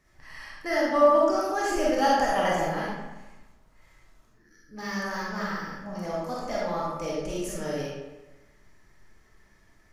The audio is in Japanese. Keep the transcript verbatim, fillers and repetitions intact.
でも僕もポジティブだったからじゃない？まあまあまあ、もうね、怒ってもって言っていつもより